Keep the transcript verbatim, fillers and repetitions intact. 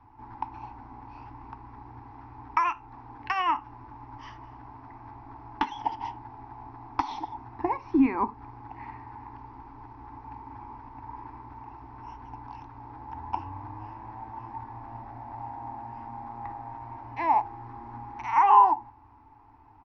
Bless you.